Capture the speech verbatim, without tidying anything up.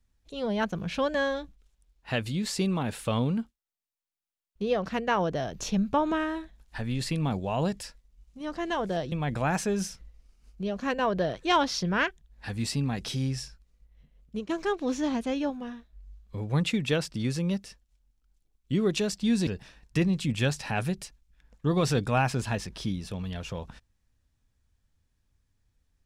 英文要怎么说呢？ Have you seen my phone? 你有看到我的钱包吗？ Have you seen my wallet? 你有看到我的 In my glasses? 你有看到我的钥匙吗？ Have you seen my keys? 你刚刚不是还在用吗？ Weren't you just using it? You were just using it. Didn't you just have it? 如果是 glasses 还是 keys 我们要说